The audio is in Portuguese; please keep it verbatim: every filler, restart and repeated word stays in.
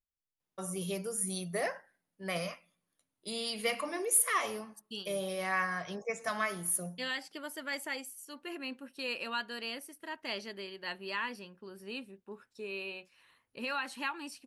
dose reduzida, né? E ver como eu me saio Sim. é, a- em questão a isso. Eu acho que você vai sair super bem, porque eu adorei essa estratégia dele da viagem, inclusive, porque eu acho realmente que